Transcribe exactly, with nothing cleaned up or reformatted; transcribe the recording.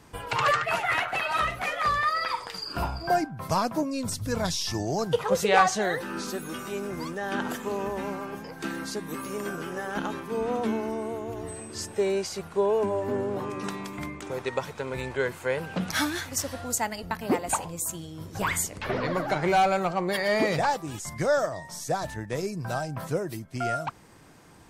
May bagong inspirasyon. Ako si Yasser. Sagutin mo na ako. Sagutin mo na ako. Stacy ko. Pwede ba kita maging girlfriend? Ha? Gusto ko po sanang ipakilala sa inyo si Yasser. Eh, magkakilala na kami eh. Daddy's Girl, Saturday, nine thirty p m